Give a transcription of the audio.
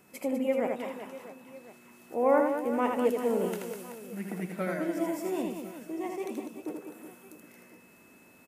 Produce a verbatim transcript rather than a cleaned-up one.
It's going to be a reptile. Or it might be a pony. Look at the car. What does that say? What does that say?